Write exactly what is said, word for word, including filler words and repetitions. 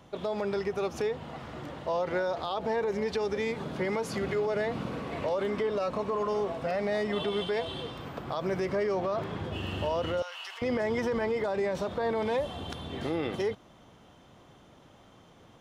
करता हूँ मंडल की तरफ से। और आप हैं रजनी चौधरी, फेमस यूट्यूबर हैं और इनके लाखों करोड़ों फैन हैं यूट्यूब पे, आपने देखा ही होगा। और जितनी महंगी से महंगी गाड़ियाँ सबका इन्होंने एक